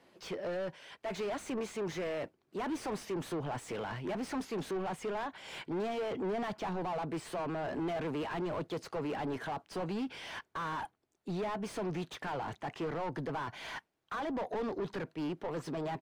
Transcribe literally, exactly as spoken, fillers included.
E, takže ja si myslím, že ja by som s tým súhlasila. Ja by som s tým súhlasila. Nie, nenaťahovala by som nervy ani oteckovi, ani chlapcovi. A ja by som vyčkala taký rok, dva. Alebo on utrpí, povedzme, nejaký